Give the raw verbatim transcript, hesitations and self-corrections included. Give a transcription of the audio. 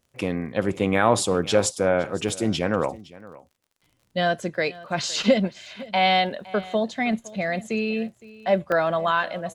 and everything else, or just uh, or just in general? No, that's a great question. And for full transparency, I've grown a lot in this